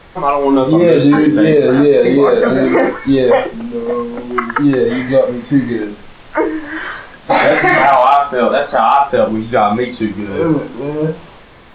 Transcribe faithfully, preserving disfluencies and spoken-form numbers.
I don't want nothing. Yeah, dude. Yeah, yeah, yeah, yeah, yeah. Yeah, you got me too good. That's how I felt. That's how I felt when you got me too good.